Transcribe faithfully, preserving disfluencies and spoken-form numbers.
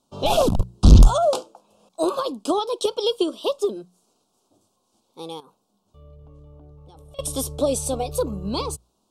Oh! Oh my god, I can't believe you hit him! I know. Now fix this place, Summer, it's a mess!